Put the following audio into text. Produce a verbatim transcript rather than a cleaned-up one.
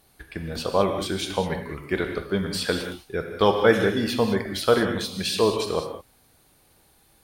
Kümne saab alguse just hommikul, kirjutab Women's Health ja toob välja viis hommikust harjumust, mis soodustavad